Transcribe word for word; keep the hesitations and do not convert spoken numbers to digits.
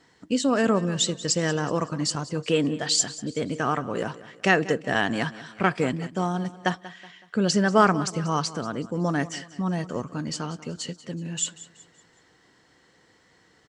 Iso ero myös sitten siellä organisaatiokentässä, miten niitä arvoja käytetään ja rakennetaan, että kyllä siinä varmasti haastaa niin kuin monet, monet organisaatiot sitten myös.